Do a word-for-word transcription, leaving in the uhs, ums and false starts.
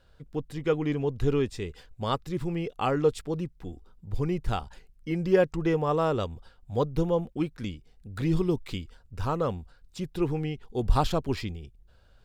পত্রিকাগুলির মধ্যে রয়েছে মাতৃভূমি আর্লচপদিপ্পু, Vanitha, India today Malayalam, Madhyamam weekly, গৃহলক্ষ্মী, ধানম, চিত্রভূমি ও ভাষাপোশিনী।